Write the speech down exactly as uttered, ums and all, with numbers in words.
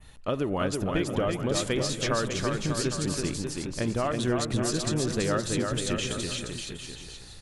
Otherwise, the big dog must face a charge of inconsistency, and dogs are as consistent as they are superstitious.